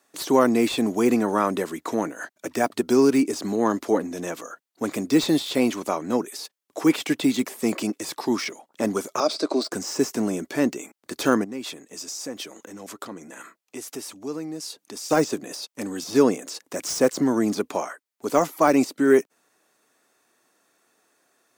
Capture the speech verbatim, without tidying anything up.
To our nation waiting around every corner, adaptability is more important than ever. When conditions change without notice, quick strategic thinking is crucial. And with obstacles consistently impending, determination is essential in overcoming them. It's this willingness, decisiveness, and resilience that sets Marines apart. With our fighting spirit,